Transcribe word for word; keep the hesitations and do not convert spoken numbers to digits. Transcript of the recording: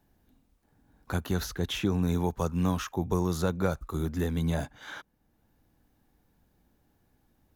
Как я вскочил на его подножку, было загадкою для меня.